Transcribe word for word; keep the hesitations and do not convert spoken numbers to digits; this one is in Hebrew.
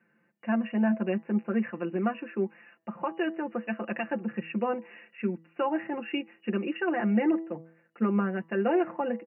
כמה שינה אתה בעצם צריך, אבל זה משהו שהוא פחות או יותר צריך לקחת בחשבון שהוא צורך אנושי, שגם אי אפשר לאמן אותו. כלומר, אתה לא יכול